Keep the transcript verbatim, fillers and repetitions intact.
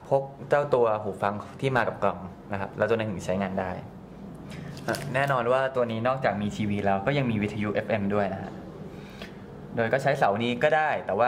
พกเจ้าตัวหูฟังที่มากับกล่องนะครับแล้วตัวนั้นถึงใช้งานได้แน่นอนว่าตัวนี้นอกจากมีทีวีแล้วก็ยังมีวิทยุ เอฟ เอ็ม ด้วยนะฮะโดยก็ใช้เสานี้ก็ได้แต่ว่า